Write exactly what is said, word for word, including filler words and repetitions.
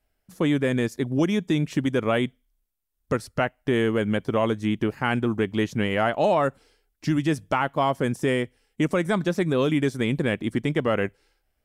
for you then is, what do you think should be the right perspective and methodology to handle regulation of A I? Or should we just back off and say, you know, for example, just like in the early days of the internet, if you think about it,